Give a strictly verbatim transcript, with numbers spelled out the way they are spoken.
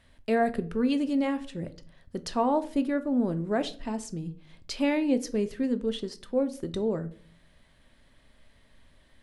Ere I could breathe again after it, the tall figure of a woman rushed past me, tearing its way through the bushes towards the door.